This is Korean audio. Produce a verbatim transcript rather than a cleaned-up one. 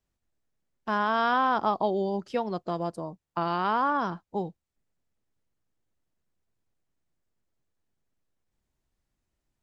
아, 아, 어, 어, 기억났다. 맞아. 아, 어.